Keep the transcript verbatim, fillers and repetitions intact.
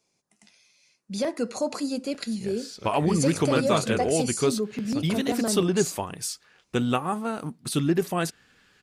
Bien que propriété privée, yes. But I wouldn't recommend that at all because even if it solidifies, the lava solidifies